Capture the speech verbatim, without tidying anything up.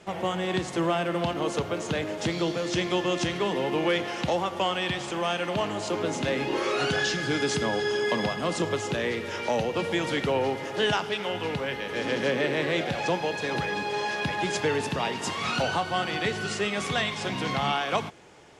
How fun it is to ride on a one-horse open sleigh. Jingle bells, jingle bells, jingle all the way. Oh, how fun it is to ride on a one-horse open sleigh. And dashing through the snow on a one-horse open sleigh. All the fields we go, laughing all the way. Bells on bobtail ring, making spirits bright. Oh, how fun it is to sing a sleighing song tonight. Oh.